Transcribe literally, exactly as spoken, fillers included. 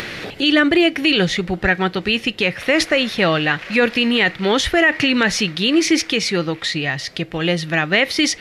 Η λαμπρή εκδήλωση που πραγματοποιήθηκε εχθές τα είχε όλα. Γιορτινή ατμόσφαιρα, κλίμα συγκίνησης και αισιοδοξίας και πολλές βραβεύσεις